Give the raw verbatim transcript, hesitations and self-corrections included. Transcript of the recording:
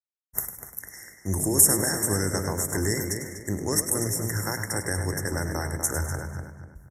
Ein großer Wert wurde darauf gelegt, den ursprünglichen Charakter der Hotellanlage zu erhalten.